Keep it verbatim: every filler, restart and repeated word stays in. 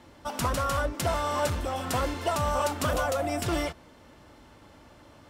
Man, I'm done, man, done, man, I run his street.